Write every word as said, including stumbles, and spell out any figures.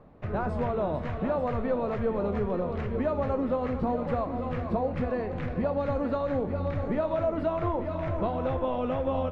دست بالا، بیا بالا بیا بالا بیا بالا بیا بالا بیا بالا رو زانو تا اونجا تا اون پره، بیا بالا رو زانو بیا بالا رو زانو بالا بالا بالا